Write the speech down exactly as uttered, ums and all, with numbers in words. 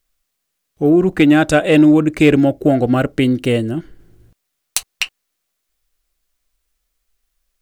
Uhuru Kenyatta en wuod ker mokwongo mar piny Kenya.